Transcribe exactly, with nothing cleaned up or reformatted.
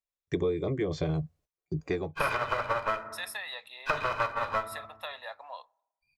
tipo de cambio, o sea, ¿qué comp- Sí, sí, y aquí hay cierta estabilidad como